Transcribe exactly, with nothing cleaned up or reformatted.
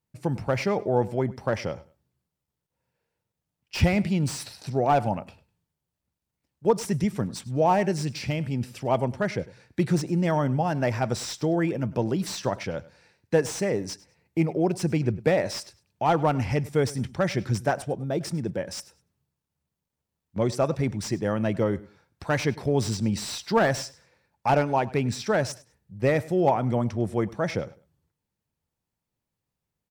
from pressure or avoid pressure. Champions thrive on it. What's the difference? Why does a champion thrive on pressure? Because in their own mind, they have a story and a belief structure that says, in order to be the best, I run headfirst into pressure because that's what makes me the best. Most other people sit there and they go, pressure causes me stress. I don't like being stressed. Therefore, I'm going to avoid pressure.